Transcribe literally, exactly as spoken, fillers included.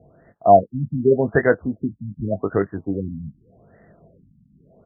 Uh, you can be able to check out T C C P for coaches who want to.